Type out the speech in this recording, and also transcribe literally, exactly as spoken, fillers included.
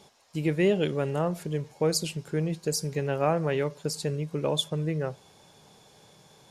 Die Gewehre übernahm für den preußischen König dessen Generalmajor Christian Nikolaus von Linger.